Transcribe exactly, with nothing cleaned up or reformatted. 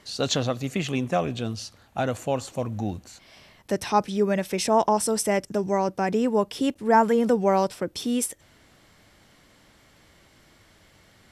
such as artificial intelligence, are a force for good. The top U N official also said the world body will keep rallying the world for peace,